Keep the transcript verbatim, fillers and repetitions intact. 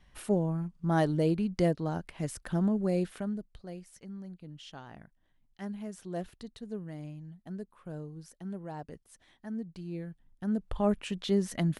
For my Lady Dedlock has come away from the place in Lincolnshire, and has left it to the rain, and the crows, and the rabbits, and the deer, and the partridges, and